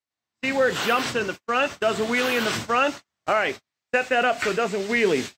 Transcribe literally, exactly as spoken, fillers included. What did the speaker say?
See where it jumps in the front, does a wheelie in the front? All right, set that up so it doesn't wheelie.